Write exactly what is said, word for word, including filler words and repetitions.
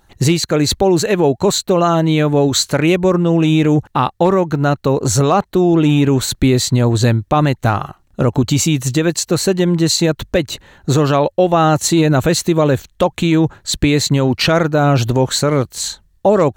Získali spolu s Evou Kostolániovou striebornú líru a o rok na to zlatú líru s piesňou Zem pamätá. Roku devätnásťstosedemdesiatpäť zožal ovácie na festivale v Tokiu s piesňou Čardáš dvoch srdc. O rok